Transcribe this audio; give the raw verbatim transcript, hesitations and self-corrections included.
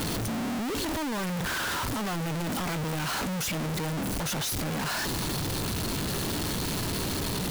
Millä tavoin Aval-median arabia muslimien osastoja